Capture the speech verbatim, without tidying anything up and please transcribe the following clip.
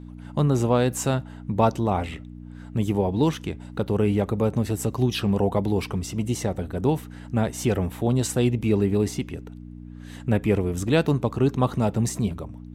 Он называется «Батлаж». На его обложке, которые якобы относятся к лучшим рок-обложкам семидесятых годов, на сером фоне стоит белый велосипед. На первый взгляд он покрыт мохнатым снегом.